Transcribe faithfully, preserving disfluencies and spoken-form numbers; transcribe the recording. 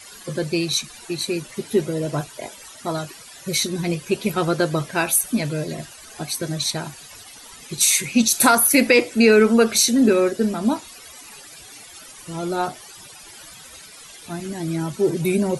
O da değişik bir şey, kötü böyle bak de falan. Taşın hani teki havada bakarsın ya böyle baştan aşağı. Hiç, hiç tasvip etmiyorum, bakışını gördüm ama. Valla aynen ya, bu düğün